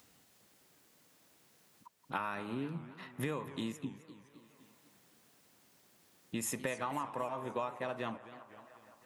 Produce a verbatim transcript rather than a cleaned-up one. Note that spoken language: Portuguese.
Aí, viu? E, e se pegar uma prova igual aquela de